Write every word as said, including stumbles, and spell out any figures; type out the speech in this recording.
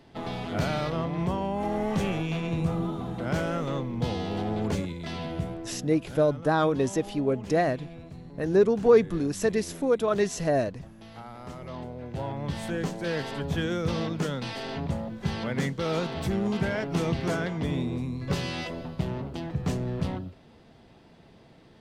Alimony, alimony. Snake fell down as if he were dead, and Little Boy Blue set his foot on his head. I don't want six extra children, when ain't but two that look like me.